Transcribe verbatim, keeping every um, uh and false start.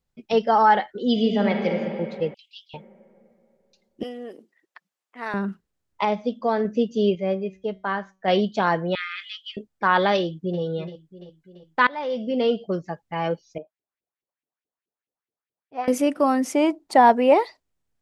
एक और इजी सा मैं तेरे से पूछ लेती हूँ, ठीक है। हम्म, हाँ। ऐसी कौन सी चीज है जिसके पास कई चाबियां हैं लेकिन ताला एक भी नहीं है? ताला एक भी नहीं खुल सकता है उससे। ऐसी कौन सी चाबी है